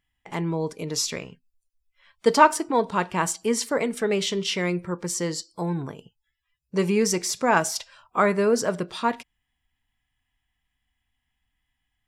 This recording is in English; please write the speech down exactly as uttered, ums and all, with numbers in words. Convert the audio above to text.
and mold industry. The Toxic Mold Podcast is for information sharing purposes only. The views expressed are those of the podcast